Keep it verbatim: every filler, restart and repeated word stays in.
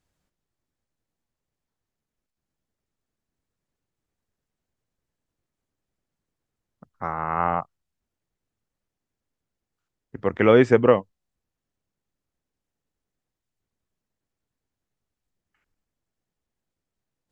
Ah, ¿y por qué lo dices, bro?